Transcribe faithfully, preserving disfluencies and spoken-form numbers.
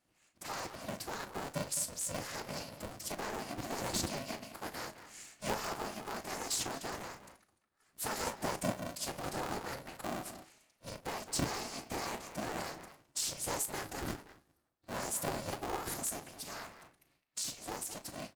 تعبیر تو هم مادر سوزی همه این بود که برای مادرش گریه میکنن یا هوای مادرش را دارن. فقط بده بود که مداوما میگفت این بچه این درد دارم، چیز از ندارم و از دایه مؤاخذه میکرد. چیز از که توی